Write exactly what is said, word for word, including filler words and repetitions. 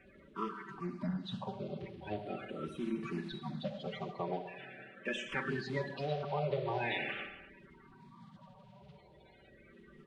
Das stabilisiert ihn on demand.